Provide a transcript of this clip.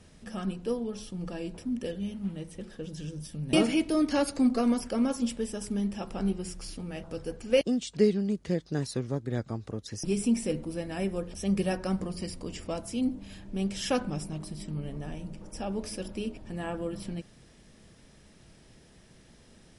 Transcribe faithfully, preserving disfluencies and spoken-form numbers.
Քանի տող որ Սումգայիթում տեղի են ունեցել խրձժություններ։ Եվ հետո ընթացքում կամաց-կամաց, ինչպես ասում են, թափանիվը սկսում է պտտվել։ Ինչ դեր ունի թերթն այսօրվա գրական process։ Ես ինքս էլ կուզենայի, որ ասեն գրական process կոչվածին մենք շատ մասնակցություն ունենայինք։ Ցավոք սրտի հնարավորությունը